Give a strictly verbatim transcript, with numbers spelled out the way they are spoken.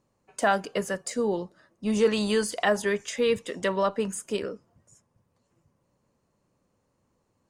Tug is a tool usually used as retrieved developing skills.